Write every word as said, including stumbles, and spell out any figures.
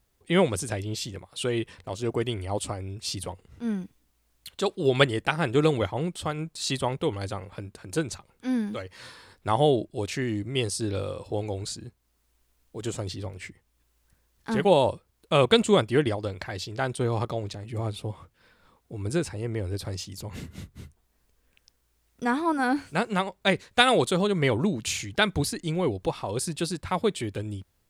因为我们是财经系的嘛，所以老师就规定你要穿西装。嗯，就我们也当然就认为好像穿西装对我们来讲很很正常。嗯，对。然后我去面试了活动公司，我就穿西装去，嗯、结果呃跟主管的确聊得很开心，但最后他跟我讲一句话说，我们这个产业没有人在穿西装。然后呢？然后，然后，哎、欸，当然我最后就没有录取，但不是因为我不好，而是就是他会觉得你